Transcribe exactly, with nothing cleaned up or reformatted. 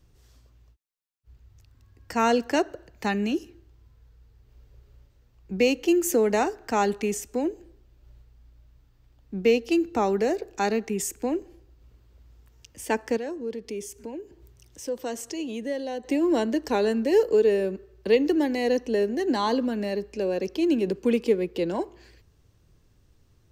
கால் cup தண்ணி, baking soda கால் teaspoon, baking powder அரை teaspoon, சர்க்கரை ஒரு டீஸ்பூன். ஸோ ஃபஸ்ட்டு இது எல்லாத்தையும் வந்து கலந்து ஒரு ரெண்டு மணி நேரத்துலேருந்து நாலு மணி நேரத்தில் வரைக்கும் நீங்கள் இது புளிக்க வைக்கணும்.